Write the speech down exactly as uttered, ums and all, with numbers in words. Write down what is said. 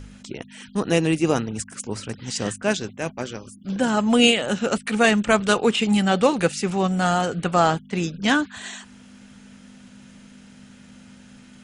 Ну, наверное, Лидия Ивановна несколько слов сначала скажет, да, пожалуйста. Да, мы открываем, правда, очень ненадолго, всего на два-три дня.